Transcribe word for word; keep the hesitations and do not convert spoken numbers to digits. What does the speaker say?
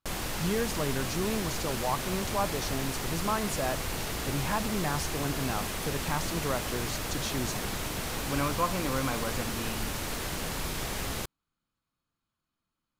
Years later, Julian was still walking into auditions with his mindset that he had to be masculine enough for the casting directors to choose him. When I was walking in the room, I wasn't being